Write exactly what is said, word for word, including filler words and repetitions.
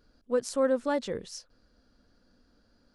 What sort of ledgers?